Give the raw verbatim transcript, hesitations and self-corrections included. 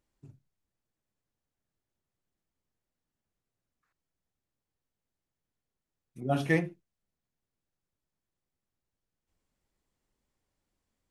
Eu acho que é.